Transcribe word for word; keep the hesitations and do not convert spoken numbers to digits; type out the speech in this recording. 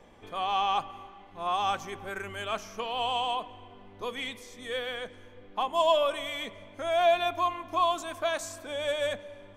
Agi per me lasciò dovizie, amori e le pompose feste